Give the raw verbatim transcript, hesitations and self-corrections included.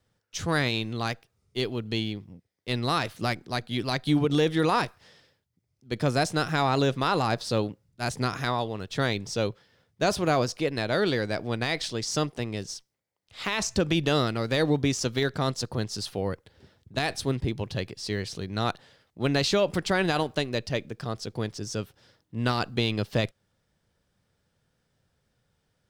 train like it would be in life, like like you like you would live your life, because that's not how I live my life. So that's not how I want to train. So that's what I was getting at earlier, that when actually something is has to be done or there will be severe consequences for it, that's when people take it seriously. Not when they show up for training. I don't think they take the consequences of not being effective.